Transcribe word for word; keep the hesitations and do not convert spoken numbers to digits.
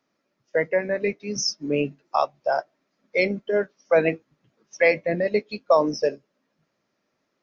Fraternities make up the Interfraternity Council.